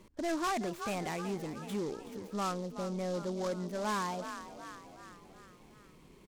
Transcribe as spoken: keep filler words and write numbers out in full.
but they'll hardly stand our using jewels as long as they know the warden's alive.